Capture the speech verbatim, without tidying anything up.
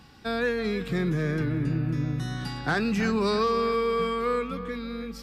And you were